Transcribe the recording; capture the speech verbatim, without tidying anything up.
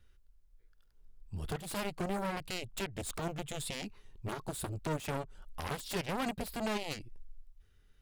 మొదటిసారి కొనేవాళ్ళకి ఇచ్చే డిస్కౌంట్లు చూసి నాకు సంతోషం, ఆశ్చర్యం అనిపిస్తున్నాయి.